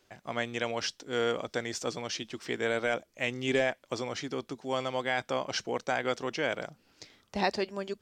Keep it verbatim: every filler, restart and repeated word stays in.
amennyire most ö, a teniszt azonosítjuk Federerrel, ennyire azonosítottuk volna magát a, a sportágat Rogerrel? Tehát, hogy mondjuk